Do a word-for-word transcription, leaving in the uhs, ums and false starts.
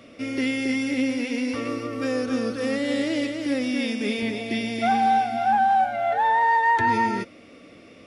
വെറുതെ കൈ നീട്ടി